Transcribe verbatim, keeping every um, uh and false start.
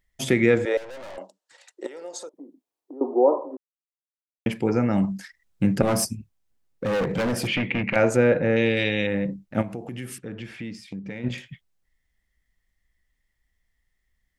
cheguei a ver ainda não. Eu não sou assim, eu gosto de... Minha esposa não. Então, assim, é, para me assistir aqui em casa é, é um pouco dif- é difícil, entende?